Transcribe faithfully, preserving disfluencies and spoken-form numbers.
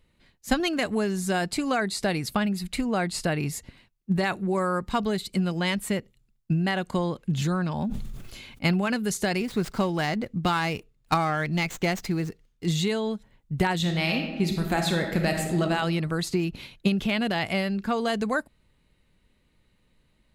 Something that was uh, two large studies, findings of two large studies that were published in the Lancet Medical Journal. And one of the studies was co-led by our next guest, who is Gilles Dagenais. He's a professor at Quebec's Laval University in Canada and co-led the work.